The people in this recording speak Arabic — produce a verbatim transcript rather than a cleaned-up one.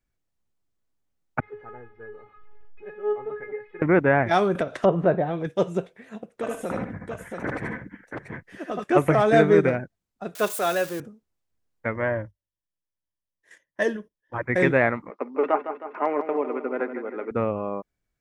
عدت عليها ازاي بقى؟ قصدك اجي اشتري بيضة يا يعني؟ عم انت بتهزر، يا عم بتهزر. هتكسر هتكسر هتكسر قصدك عليها اشتري بيضة بيضة. يعني؟ هتكسر عليها بيضة. تمام. حلو. بعد حلو. كده يعني طب بيضة حمرا طب ولا بيضة بلدي ولا بيضة